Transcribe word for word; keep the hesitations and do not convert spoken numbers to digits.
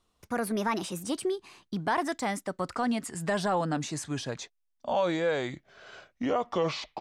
porozumiewania się z dziećmi i bardzo często pod koniec zdarzało nam się słyszeć: ojej, jaka szkoda.